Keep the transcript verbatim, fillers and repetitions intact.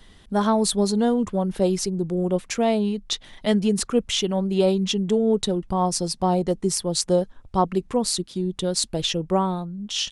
The house was an old one facing the Board of Trade, and the inscription on the ancient door told passers-by that this was the Public Prosecutor's Special Branch.